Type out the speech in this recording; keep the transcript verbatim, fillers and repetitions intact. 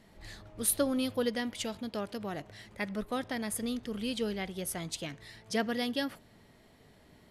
Usta uning qo'lidan pichoqni tortib olib, tadbirkor tanasining turli joylariga sanchgan. Jabrlangan